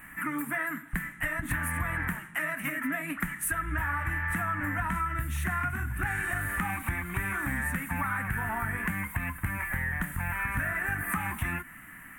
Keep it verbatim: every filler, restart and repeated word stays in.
Grooving, and just when it hit me, somebody turned around and shouted, play that funky music, white boy. Play that funky